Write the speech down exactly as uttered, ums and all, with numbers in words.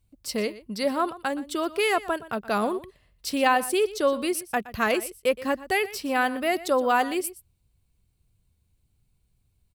छै जे हम अनचोके अपन अकाउंट छियासी चौबीस अट्ठाइस एकहत्तरि छियानबे चौवालीस